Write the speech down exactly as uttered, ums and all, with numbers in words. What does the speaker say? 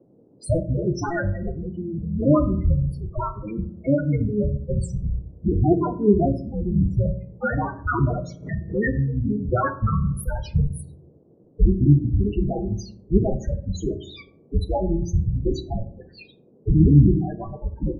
So the entire thing of making more because of property and maybe a person. You will have to investigate and check find out how much and where you got from the specialist. If you need to take your balance, you have to check the source. It's why we use this podcast. If you need to have one of the